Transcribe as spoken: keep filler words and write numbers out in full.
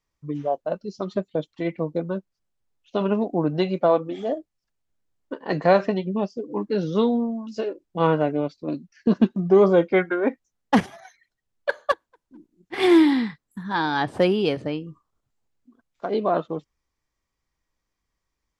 मिल जाता है, तो इस सबसे फ्रस्ट्रेट होकर मैं तो मेरे को उड़ने की पावर मिल जाए, मैं घर से निकलूँ ऐसे उड़ के जूम से वहां जाके बस तुरंत दो सेकंड में। हाँ, सही है, सही। कई बार सोच